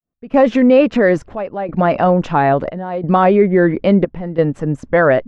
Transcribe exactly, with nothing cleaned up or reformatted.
because your nature is quite like my own child, and I admire your independence and spirit.